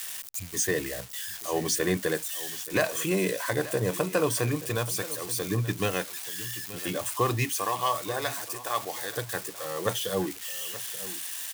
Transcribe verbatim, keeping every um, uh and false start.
مثال يعني، او مثالين ثلاثه. لا، في حاجات تانية. فانت لو سلمت نفسك او سلمت دماغك للافكار دي بصراحه، لا لا هتتعب وحياتك هتبقى وحشه قوي.